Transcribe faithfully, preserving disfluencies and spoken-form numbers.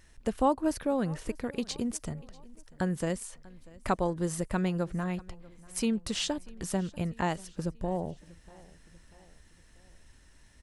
The fog was growing thicker each instant, and this, coupled with the coming of night, seemed to shut them in as with a pall.